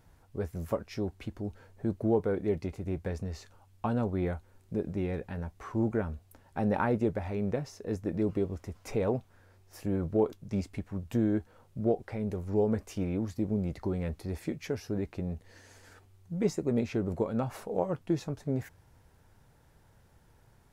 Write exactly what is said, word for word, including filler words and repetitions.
with virtual people who go about their day-to-day business unaware that they're in a program. And the idea behind this is that they'll be able to tell through what these people do what kind of raw materials they will need going into the future, so they can basically make sure we've got enough or do something